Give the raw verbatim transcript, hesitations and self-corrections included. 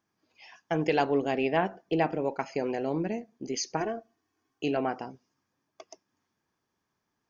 Ante la vulgaridad y la provocación del hombre, dispara y lo mata.